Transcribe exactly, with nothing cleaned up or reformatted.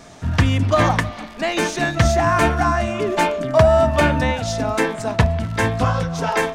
People, nation shall rise over nations. Culture.